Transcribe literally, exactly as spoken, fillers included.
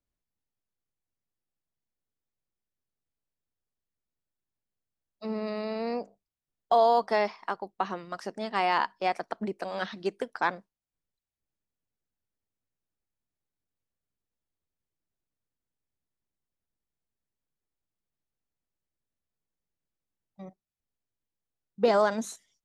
Hmm, oke, aku paham. Maksudnya kayak ya tetap di tengah gitu kan. Hmm. Balance.